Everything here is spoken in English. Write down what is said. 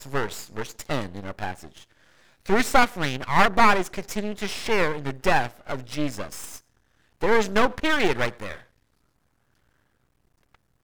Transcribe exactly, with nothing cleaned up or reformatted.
verse, verse ten in our passage. Through suffering, our bodies continue to share in the death of Jesus. There is no period right there.